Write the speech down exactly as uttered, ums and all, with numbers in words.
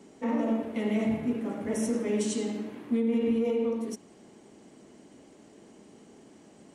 an ethic of preservation, we may be able to